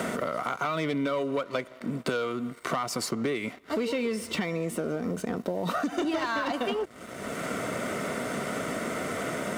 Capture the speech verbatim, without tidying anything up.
uh, I don't even know what like the process would be. We should use Chinese as an example. Yeah, I think